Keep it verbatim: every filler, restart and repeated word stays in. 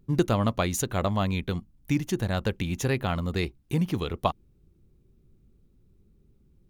രണ്ട് തവണ പൈസ കടം വാങ്ങിയിട്ടും തിരിച്ചു തരാത്ത ടീച്ചറെ കാണുന്നതേ എനിക്ക് വെറുപ്പാ.